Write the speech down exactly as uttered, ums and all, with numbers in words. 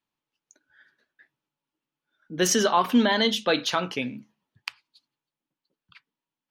This is often managed by chunking.